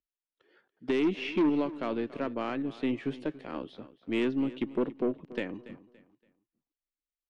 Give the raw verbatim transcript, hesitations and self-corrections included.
Deixe o local de trabalho sem justa causa, mesmo que por pouco tempo.